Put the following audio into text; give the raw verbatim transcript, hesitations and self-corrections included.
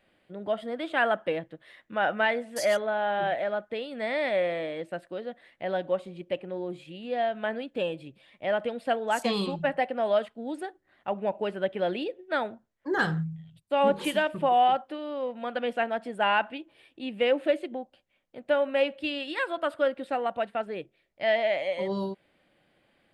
Não gosto nem de deixar ela perto. Ma- Mas, ela, ela tem, né, essas coisas. Ela gosta de tecnologia, mas não entende. Ela tem um celular que é super Sim. tecnológico, usa alguma coisa daquilo ali? Não. Não. Só tira foto, manda mensagem no WhatsApp e vê o Facebook. Então, meio que. E as outras coisas que o celular pode fazer? É, é, é,